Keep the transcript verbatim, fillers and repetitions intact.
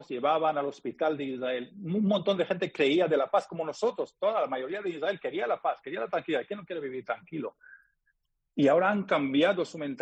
llevaban al hospital de Israel. Un montón de gente creía de la paz como nosotros. Toda la mayoría de Israel quería la paz, quería la tranquilidad. ¿Quién no quiere vivir tranquilo? Y ahora han cambiado su mentalidad.